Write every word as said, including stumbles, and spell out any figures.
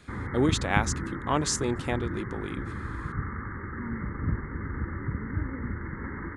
I wish to ask if you honestly and candidly believe